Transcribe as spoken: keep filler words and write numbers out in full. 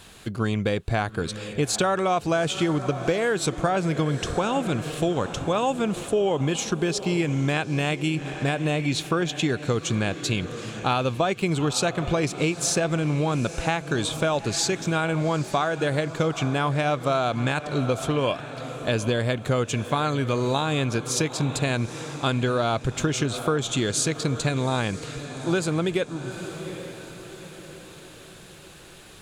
the Green Bay Packers. It started off last year with the Bears surprisingly going twelve and four. twelve and four, Mitch Trubisky and Matt Nagy. Matt Nagy's first year coaching that team. Uh, the Vikings were second place, eight seven and one. The Packers fell to six nine and one, fired their head coach, and now have uh, Matt LaFleur as their head coach. And finally, the Lions at six and ten under uh, Patricia's first year, six and ten Lions. Listen, let me get